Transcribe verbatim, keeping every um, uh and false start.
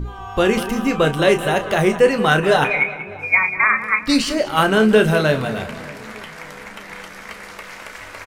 परिस्थिती बदलायचा काहीतरी मार्ग आहे. अतिशय आनंद झालाय मला.